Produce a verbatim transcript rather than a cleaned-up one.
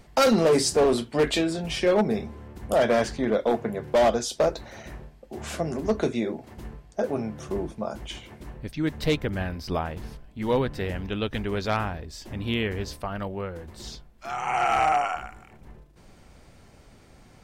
Unlace those breeches and show me. I'd ask you to open your bodice, but from the look of you, that wouldn't prove much. If you would take a man's life, you owe it to him to look into his eyes and hear his final words. Ah!